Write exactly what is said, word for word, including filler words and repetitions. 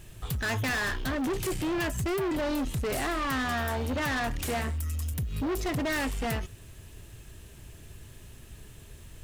Acá, ah, viste que iba a hacer y lo hice. Ay, gracias. Muchas gracias.